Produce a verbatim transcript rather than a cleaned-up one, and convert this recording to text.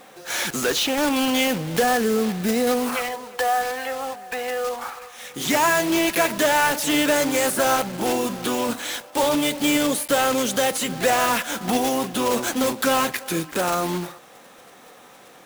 Зачем недолюбил? Недолюбил. Я никогда тебя не забуду, помнить не устану, ждать тебя буду. Ну как ты там?